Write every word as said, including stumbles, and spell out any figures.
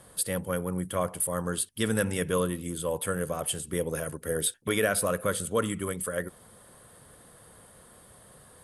standpoint, when we've talked to farmers, given them the ability to use alternative options to be able to have repairs, we get asked a lot of questions. What are you doing for agriculture?